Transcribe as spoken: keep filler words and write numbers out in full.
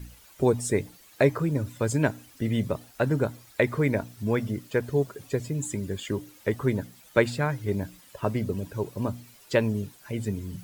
ꯄꯣꯠꯁꯦ ꯑꯩꯈꯣꯏꯅ ꯐꯖꯅ ꯄꯤꯕꯤꯕ ꯑꯗꯨꯒ ꯑꯩꯈꯣꯏꯅ ꯃꯣꯏꯒꯤ ꯆꯠꯊꯣꯛ ꯆꯠꯁꯤꯟꯁꯤꯡꯗꯁꯨ ꯑꯩꯈꯣꯏꯅ ꯄꯩꯁꯥ ꯍꯦꯟꯅ ꯊꯥꯕꯤꯕ ꯃꯊꯧ ꯑꯃ ꯆꯪꯏ ꯍꯥꯏꯖꯅꯤꯡꯏ꯫